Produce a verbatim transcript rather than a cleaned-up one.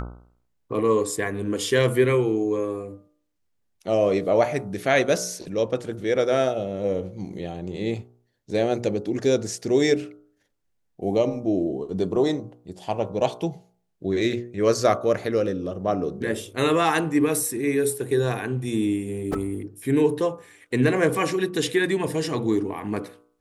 خلاص يعني نمشيها فيرا و اه، يبقى واحد دفاعي بس اللي هو باتريك فييرا ده، آه، يعني ايه، زي ما انت بتقول كده ديستروير، وجنبه دي بروين يتحرك براحته، وايه يوزع كور حلوه للاربعه اللي قدام. ماشي. انا بقى عندي بس ايه يا اسطى كده، عندي في نقطة ان انا ما ينفعش اقول التشكيلة دي وما فيهاش اجويرو عامة.